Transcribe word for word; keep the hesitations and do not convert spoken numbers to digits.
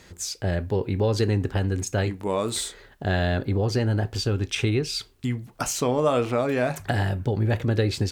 Uh, but he was in Independence Day. He was. Uh, he was in an episode of Cheers. You, I saw that as well, yeah. Uh, but my recommendation is